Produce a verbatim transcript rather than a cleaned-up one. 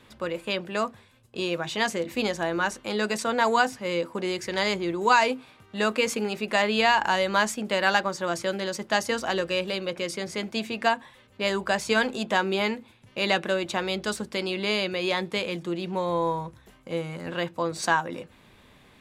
por ejemplo, eh, ballenas y delfines, además, en lo que son aguas eh, jurisdiccionales de Uruguay, lo que significaría, además, integrar la conservación de los cetáceos a lo que es la investigación científica, la educación y también el aprovechamiento sostenible mediante el turismo eh, responsable.